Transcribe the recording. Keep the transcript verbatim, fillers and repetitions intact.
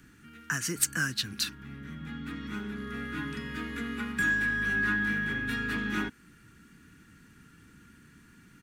as it's urgent.